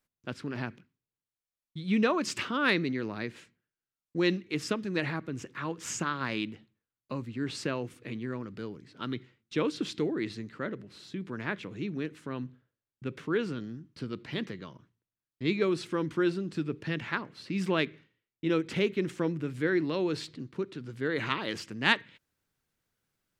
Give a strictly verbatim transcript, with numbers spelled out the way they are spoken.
That's when it happened. You know it's time in your life when it's something that happens outside of yourself and your own abilities. I mean, Joseph's story is incredible, supernatural. He went from the prison to the Pentagon. He goes from prison to the penthouse. He's like, you know, taken from the very lowest and put to the very highest. And that